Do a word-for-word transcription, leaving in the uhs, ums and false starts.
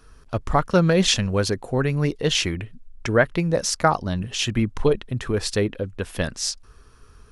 A proclamation was accordingly issued directing that Scotland should be put into a state of defence.